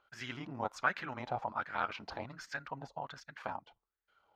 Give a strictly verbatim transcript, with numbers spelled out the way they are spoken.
Sie liegen nur zwei Kilometer vom agrarischen Trainingszentrum des Ortes entfernt.